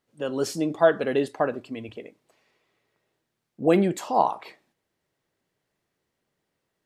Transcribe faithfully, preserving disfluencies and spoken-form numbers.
the listening part, but it is part of the communicating. When you talk,